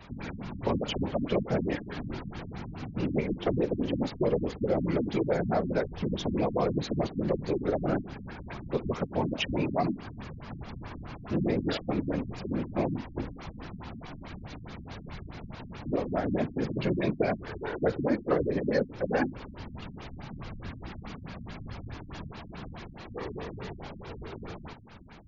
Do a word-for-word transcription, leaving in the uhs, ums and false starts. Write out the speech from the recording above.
Ponoć mu tam trochę nie. I nie wiem, co mnie to będzie skoro rozgramy lepturę, nawet jak są nowe, ale są nas lepturę, to trochę ponoć mi mam. Nie wiem, pan będzie no. Normalnie jest pociągnięte, ale tutaj trochę nie wiem, wtedy.